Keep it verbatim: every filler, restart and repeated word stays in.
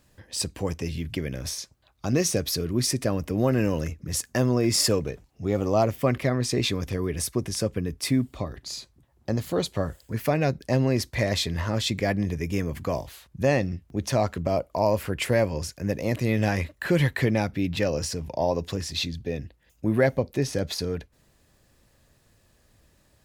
support that you've given us. On this episode, we sit down with the one and only Miss Emily Sobit. We have a lot of fun conversation with her. We had to split this up into two parts. In the first part, we find out Emily's passion, how she got into the game of golf. Then, we talk about all of her travels and that Anthony and I could or could not be jealous of all the places she's been. We wrap up this episode